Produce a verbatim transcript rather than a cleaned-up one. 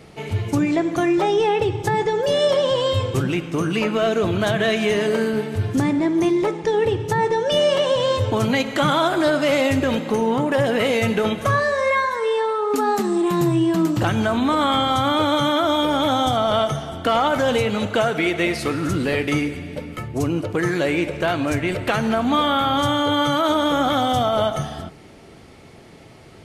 உள்ளம் கொள்ளையடிப்பதும் ஏன்? துள்ளி துள்ளி வரும் நடையில் மனம் மெல்ல துடிப்பதும் ஏன்? உன்னை காண வேண்டும் கூட வேண்டும். வாராயோ வாராயோ கண்ணம்மா, காதலினும் கவிதை சொல்லடி உன் பிள்ளை தமிழில் கண்ணம்மா.